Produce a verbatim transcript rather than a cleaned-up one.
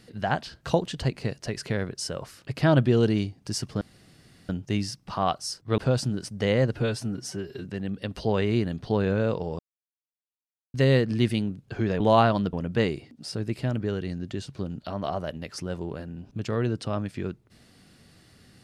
that, culture take care, takes care of itself. Accountability, discipline, and these parts, the person that's there, the person that's a, an employee, an employer, or they're living who they rely on, they want to be. So the accountability and the discipline are, are that next level. And majority of the time, if you're